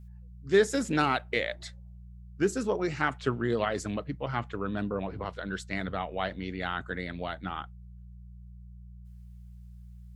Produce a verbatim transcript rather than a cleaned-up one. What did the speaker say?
this is not it. This is what we have to realize and what people have to remember and what people have to understand about white mediocrity and whatnot.